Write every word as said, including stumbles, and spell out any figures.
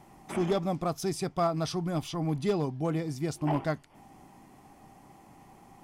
В судебном процессе по нашумевшему делу, более известному как